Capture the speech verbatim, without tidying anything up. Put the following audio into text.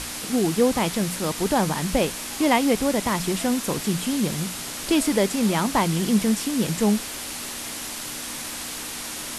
务优待政策不断完备，越来越多的大学生走进军营。这次的近两百名应征青年中，